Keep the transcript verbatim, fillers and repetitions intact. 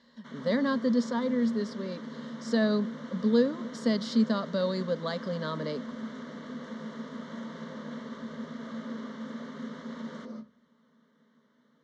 They're not the deciders this week. So Blue said she thought Bowie would likely nominate